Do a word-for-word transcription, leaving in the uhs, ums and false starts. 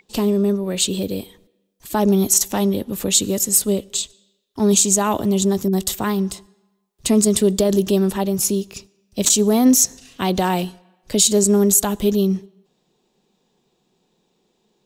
Can't even remember where she hid it. Five minutes to find it before she gets a switch. Only she's out and there's nothing left to find. Turns into a deadly game of hide and seek. If she wins, I die, because she doesn't know when to stop hitting.